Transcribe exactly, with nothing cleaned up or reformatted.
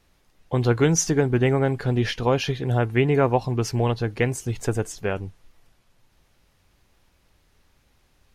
Unter günstigen Bedingungen kann die Streuschicht innerhalb weniger Wochen bis Monate gänzlich zersetzt werden.